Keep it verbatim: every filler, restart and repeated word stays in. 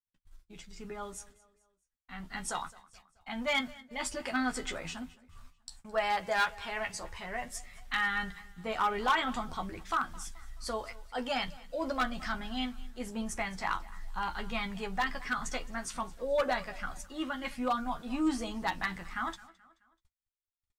utility bills, and, and so on. And then let's look at another situation where there are parents or parents and they are reliant on public funds. So again, all the money coming in is being spent out. Uh, again, give bank account statements from all bank accounts, even if you are not using that bank account.